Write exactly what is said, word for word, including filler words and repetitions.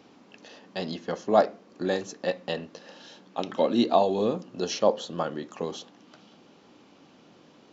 And if your flight lands at an ungodly hour, the shops might be closed.